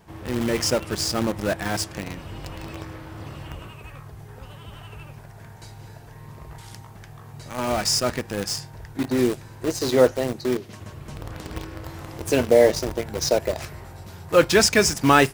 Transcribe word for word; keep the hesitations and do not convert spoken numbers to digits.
Maybe makes up for some of the ass pain. Oh, I suck at this. You do. This is your thing, too. It's an embarrassing thing to suck at. Look, just because it's my